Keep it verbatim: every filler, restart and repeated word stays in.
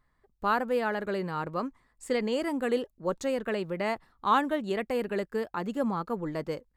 பார்வையாளர்களின் ஆர்வம் சில நேரங்களில் ஒற்றையர்களை விட ஆண்கள் இரட்டையர்களுக்கு அதிகமாக உள்ளது.